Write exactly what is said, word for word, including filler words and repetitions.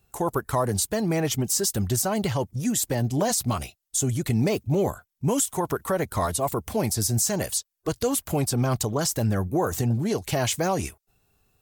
corporate card and spend management system designed to help you spend less money so you can make more. Most corporate credit cards offer points as incentives, but those points amount to less than their worth in real cash value.